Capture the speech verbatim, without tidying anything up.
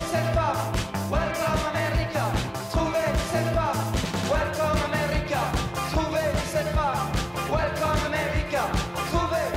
Cette femme, welcome America. Trouvez cette femme, welcome America. Trouvez cette femme, welcome America. Trouvez